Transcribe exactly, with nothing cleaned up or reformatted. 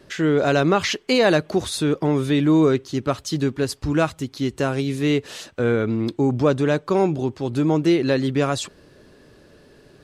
À la marche et à la course en vélo qui est partie de Place Poulart et qui est arrivée euh, au bois de la Cambre pour demander la libération